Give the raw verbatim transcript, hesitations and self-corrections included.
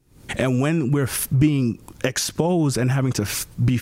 And when we're f- being exposed and having to f- be